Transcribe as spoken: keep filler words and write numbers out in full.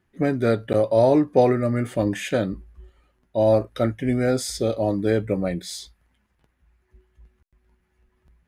Meant that uh, all polynomial function are continuous uh, on their domains.